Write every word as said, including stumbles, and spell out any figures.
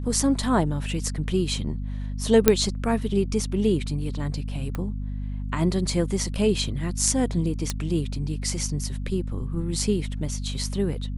For some time after its completion, Slowbridge had privately disbelieved in the Atlantic cable, and until this occasion had certainly disbelieved in the existence of people who received messages through it.